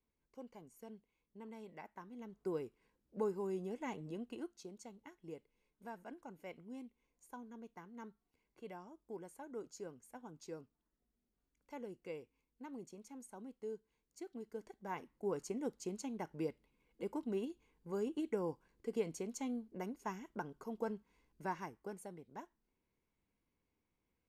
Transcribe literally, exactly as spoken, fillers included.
Thôn Thành Xuân năm nay đã tám mươi lăm tuổi, bồi hồi nhớ lại những ký ức chiến tranh ác liệt và vẫn còn vẹn nguyên sau năm mươi tám năm. Khi đó, cụ là xã đội trưởng xã Hoàng Trường. Theo lời kể, năm một nghìn chín trăm sáu mươi tư, trước nguy cơ thất bại của chiến lược chiến tranh đặc biệt, đế quốc Mỹ với ý đồ thực hiện chiến tranh đánh phá bằng không quân và hải quân ra miền Bắc,